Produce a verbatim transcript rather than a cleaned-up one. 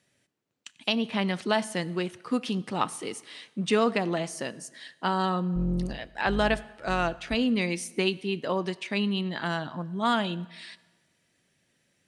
any kind of lesson with cooking classes, yoga lessons. Um, a lot of uh, trainers, they did all the training uh, online.